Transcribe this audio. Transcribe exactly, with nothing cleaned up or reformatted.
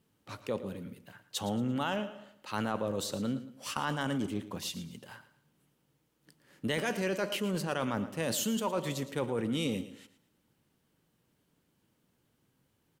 바뀌어버립니다. 정말 바나바로서는 화나는 일일 것입니다. 내가 데려다 키운 사람한테 순서가 뒤집혀버리니